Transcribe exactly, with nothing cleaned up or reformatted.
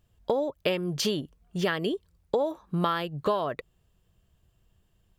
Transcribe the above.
O M G यानी oh my God.